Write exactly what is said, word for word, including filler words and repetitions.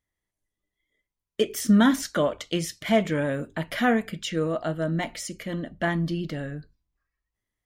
Its mascot is Pedro, a caricature of a Mexican bandido.